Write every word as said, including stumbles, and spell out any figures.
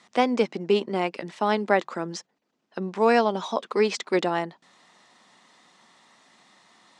Then dip in beaten egg and fine breadcrumbs and broil on a hot greased gridiron.